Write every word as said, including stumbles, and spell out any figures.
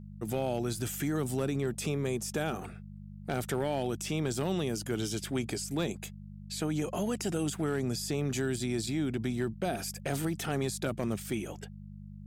of all is the fear of letting your teammates down. After all, a team is only as good as its weakest link, so you owe it to those wearing the same jersey as you to be your best every time you step on the field.